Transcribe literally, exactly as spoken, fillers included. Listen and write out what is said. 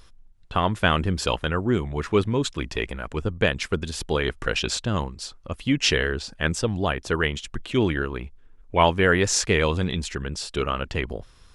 Tom found himself in a room which was mostly taken up with a bench for the display of precious stones, a few chairs, and some lights arranged peculiarly, while various scales and instruments stood on a table.